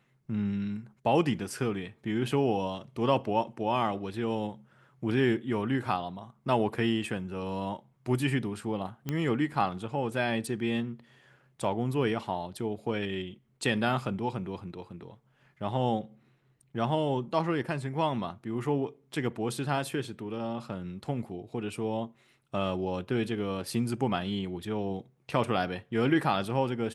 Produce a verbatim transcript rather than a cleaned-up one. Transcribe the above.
嗯，保底的策略，比如说我读到博博二，我就我就有绿卡了嘛，那我可以选择不继续读书了，因为有绿卡了之后，在这边找工作也好，就会简单很多很多很多很多。然后，然后到时候也看情况嘛，比如说我这个博士他确实读得很痛苦，或者说，呃，我对这个薪资不满意，我就跳出来呗。有了绿卡了之后，这个